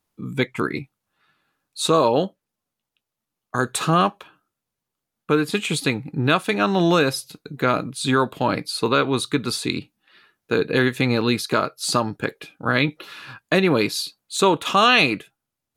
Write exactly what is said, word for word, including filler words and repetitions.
victory. So, our top, but it's interesting, nothing on the list got zero points. So that was good to see that everything at least got some picked, right? Anyways, so tied